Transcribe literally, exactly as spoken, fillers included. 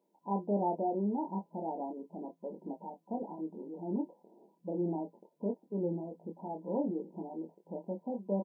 አደራዳሪና አፈራራሚ ከነበሩት መካከል አንዱ የሆኑት በዩናይትድ ስቴትስ ኢሊኖይ ቺካጎ የኢኮኖሚክስ ፕሮፌሰር